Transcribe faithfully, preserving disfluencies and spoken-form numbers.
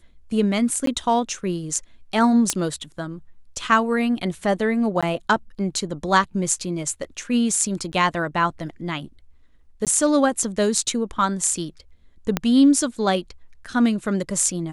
The immensely tall trees, elms most of them, towering and feathering away up into the black mistiness that trees seem to gather about them at night. The silhouettes of those two upon the seat, the beams of light coming from the casino,